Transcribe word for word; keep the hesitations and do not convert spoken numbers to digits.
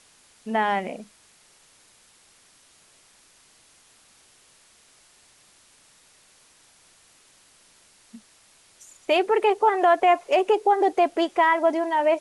Dale. Sí, porque es cuando te, es que cuando te pica algo de una vez